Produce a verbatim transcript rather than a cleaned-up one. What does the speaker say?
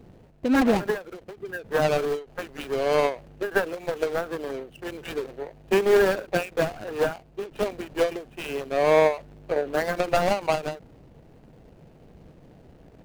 တင်ပါဗျာသူတို့ပုဂ္ဂိုလ်နဲ့ဆရာတော်တွေဖိတ်ပြီးတော့ဒီကလုံးမလုပ်ငန်းစဉ်တွေကိုဆွေးနွေးတယ်ပေါ့ဒီနေ့တဲ့အတိုင်းအရာသူချုံပြီးပြောလို့ရှိရင်တော့နိုင်ငံတော်နိုင်ငံမှာ